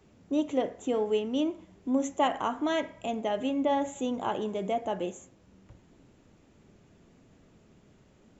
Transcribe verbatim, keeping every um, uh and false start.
Nicolette Teo Wei Min Mustaq Ahmad and Davinder Singh are in the database